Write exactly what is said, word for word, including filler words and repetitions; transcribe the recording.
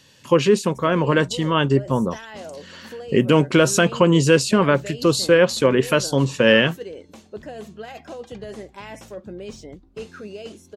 projets sont quand même relativement indépendants. Et donc, la synchronisation va plutôt se faire sur les façons de faire.